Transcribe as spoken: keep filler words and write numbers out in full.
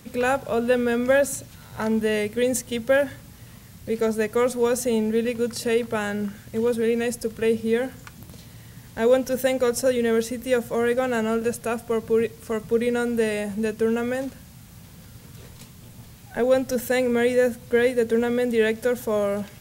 Club, all the members and the greenskeeper, because the course was in really good shape and it was really nice to play here. I want to thank also University of Oregon and all the staff for, put, for putting on the, the tournament. I want to thank Meredith Gray, the tournament director, for